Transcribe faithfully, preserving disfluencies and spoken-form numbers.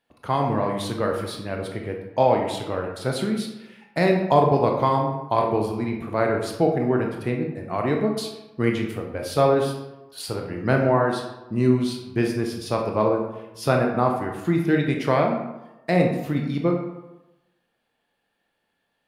dot com, where all you cigar aficionados can get all your cigar accessories, and audible dot com. Audible is the leading provider of spoken word entertainment and audiobooks, ranging from bestsellers to celebrity memoirs, news, business, and self-development. Sign up now for your free thirty-day trial and free ebook